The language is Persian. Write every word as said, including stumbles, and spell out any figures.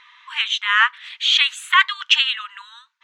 هجده ششصد و چهل و نه